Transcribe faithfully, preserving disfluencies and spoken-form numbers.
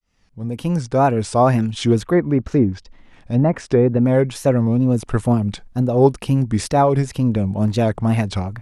When the king's daughter saw him, she was greatly pleased, and next day the marriage ceremony was performed, and the old king bestowed his kingdom on Jack my Hedgehog.